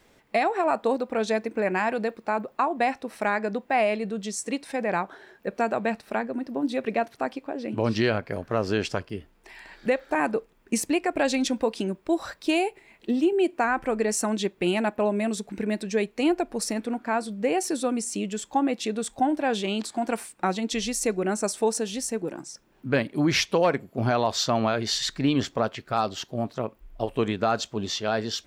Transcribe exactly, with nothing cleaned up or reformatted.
É o relator do projeto em plenário, o deputado Alberto Fraga, do P L do Distrito Federal. Deputado Alberto Fraga, muito bom dia, obrigado por estar aqui com a gente. Bom dia, Raquel, um prazer estar aqui. Deputado, explica para a gente um pouquinho por que limitar a progressão de pena, pelo menos o cumprimento de oitenta por cento no caso desses homicídios cometidos contra agentes, contra agentes de segurança, as forças de segurança. Bem, o histórico com relação a esses crimes praticados contra autoridades policiais,